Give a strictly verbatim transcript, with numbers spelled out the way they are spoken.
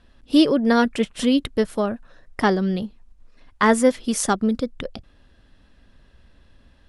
He would not retreat before calumny, as if he submitted to it.